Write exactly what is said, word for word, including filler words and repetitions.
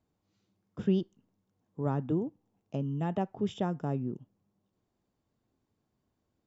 Crepe Ladoo and Nanakusa Gayu